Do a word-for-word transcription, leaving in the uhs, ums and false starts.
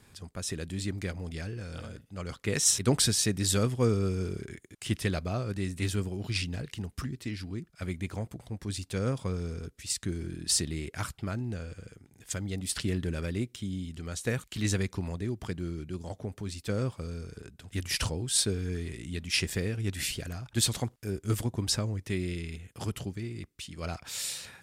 Ils ont passé la Deuxième Guerre mondiale euh, ah ouais. dans leur caisse. Et donc, c'est des œuvres euh, qui étaient là-bas, des, des œuvres originales qui n'ont plus été jouées avec des grands compositeurs, euh, puisque c'est les Hartmann, euh, famille industrielle de la vallée qui, de Münster, qui les avaient commandées auprès de, de grands compositeurs. Euh, donc, il y a du Strauss, euh, il y a du Schäfer, il y a du Fiala. deux cent trente euh, œuvres comme ça ont été retrouvées. Et puis voilà.